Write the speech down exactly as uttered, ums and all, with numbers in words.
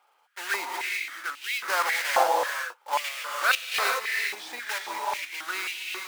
believe. You can read that on our, on our webpage. See what we believe.